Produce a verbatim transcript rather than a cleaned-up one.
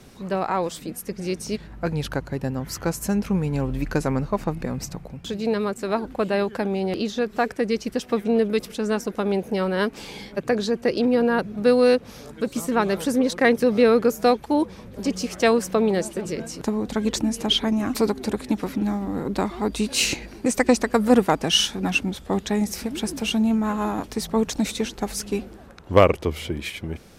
do Auschwitz tych dzieci. Agnieszka Kajdanowska z Centrum imienia Ludwika Zamenhofa w Białymstoku. Żydzi na Macewach układają kamienie i że tak te dzieci też powinny być przez nas upamiętnione. Także te imiona były wypisywane przez mieszkańców Białegostoku. Dzieci chciały wspominać te dzieci. To były tragiczne zdarzenia, co do których nie powinno dochodzić. Jest jakaś taka wyrwa też w naszym społeczeństwie przez to, że nie ma tej społeczności żydowskiej. Warto przyjść.